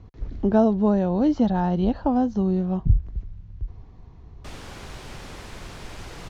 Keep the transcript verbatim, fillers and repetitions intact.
голубое озеро орехово зуево